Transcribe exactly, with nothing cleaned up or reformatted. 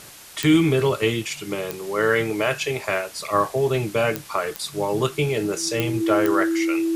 Two middle-aged men wearing matching hats are holding bagpipes while looking in the same direction.